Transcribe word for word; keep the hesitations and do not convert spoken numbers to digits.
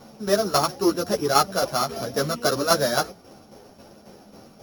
मेरा last tour जो था इराक का था, जब मैं करबला गया